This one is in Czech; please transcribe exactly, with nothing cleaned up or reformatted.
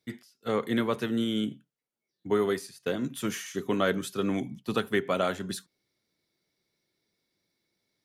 uh, inovativní bojový systém, což jako na jednu stranu to tak vypadá, že by